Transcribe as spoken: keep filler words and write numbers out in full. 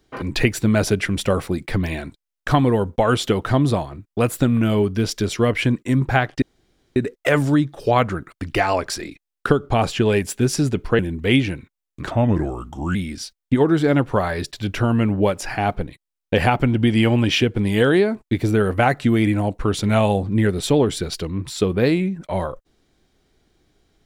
and takes the message from Starfleet Command. Commodore Barstow comes on, lets them know this disruption impacted every quadrant of the galaxy. Kirk postulates this is the Praetorian invasion. Commodore agrees. He orders Enterprise to determine what's happening. They happen to be the only ship in the area because they're evacuating all personnel near the solar system, so they are